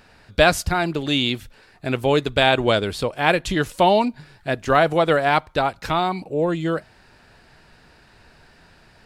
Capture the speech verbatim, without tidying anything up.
Best time to leave and avoid the bad weather. So add it to your phone at drive weather app dot com or your